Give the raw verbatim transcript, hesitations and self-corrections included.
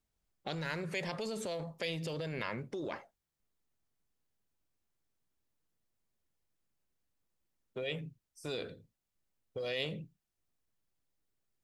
而南非它不是说非洲的南部啊。对，是，对，